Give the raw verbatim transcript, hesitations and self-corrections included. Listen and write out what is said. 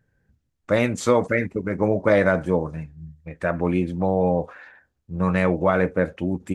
Penso, penso che comunque hai ragione. Il metabolismo non è uguale per tutti,